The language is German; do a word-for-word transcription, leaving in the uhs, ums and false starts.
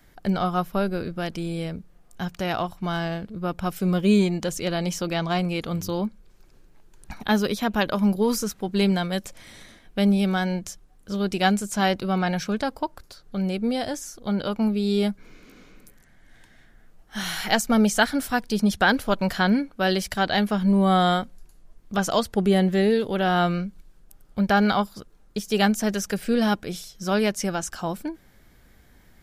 In eurer Folge über die, habt ihr ja auch mal über Parfümerie, dass ihr da nicht so gern reingeht und so. Also ich habe halt auch ein großes Problem damit, wenn jemand so die ganze Zeit über meine Schulter guckt und neben mir ist und irgendwie erstmal mich Sachen fragt, die ich nicht beantworten kann, weil ich gerade einfach nur was ausprobieren will oder und dann auch ich die ganze Zeit das Gefühl habe, ich soll jetzt hier was kaufen.